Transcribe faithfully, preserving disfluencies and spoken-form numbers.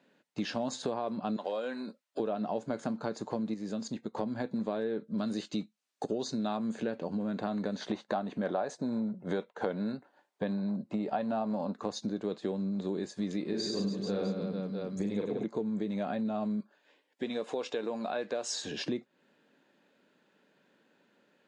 die Chance zu haben, an Rollen oder an Aufmerksamkeit zu kommen, die sie sonst nicht bekommen hätten, weil man sich die großen Namen vielleicht auch momentan ganz schlicht gar nicht mehr leisten wird können, wenn die Einnahme- und Kostensituation so ist, wie sie ist, und äh, äh, weniger Publikum, weniger Einnahmen, weniger Vorstellungen, all das schlägt